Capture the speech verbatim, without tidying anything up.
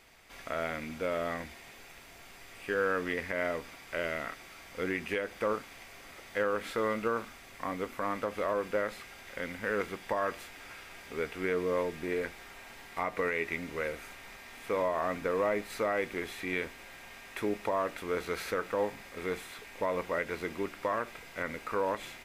and uh, here we have a rejector air cylinder on the front of our desk, and here's the parts that we will be operating with. So on the right side you see two parts with a circle. This is qualified as a good part, and a cross